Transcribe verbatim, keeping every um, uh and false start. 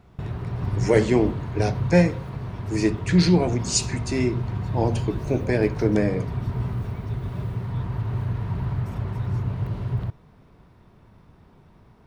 Voyons, la paix, vous êtes toujours à vous disputer entre compères et commères.